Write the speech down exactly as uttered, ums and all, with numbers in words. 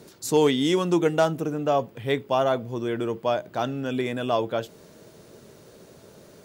So ಈ ಒಂದು ಗಂಡಾಂತರದಿಂದ ಹೇಗೆ ಪಾರಾಗಬಹುದು ಯಡಿಯೂರಪ್ಪ? ಕಾನೂನಿನಲ್ಲಿ ಏನೆಲ್ಲ ಅವಕಾಶ